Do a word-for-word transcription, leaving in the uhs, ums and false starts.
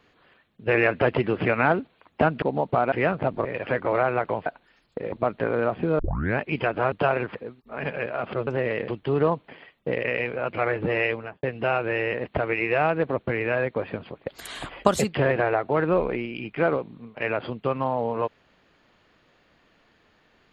de lealtad institucional, tanto como para fianza, porque recobrar la confianza eh, parte de la ciudadanía y tratar de eh, afrontar de futuro eh, a través de una senda de estabilidad, de prosperidad y de cohesión social. Por si... Este era el acuerdo y, y claro, el asunto no lo